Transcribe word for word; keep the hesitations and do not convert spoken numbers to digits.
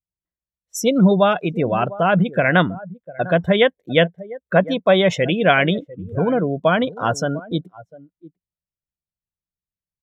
Xinhua इति वार्ताभिकरणम् अकथयत् यत् कतिपय शरीराणि भ्रूणरूपाणि आसन् इति।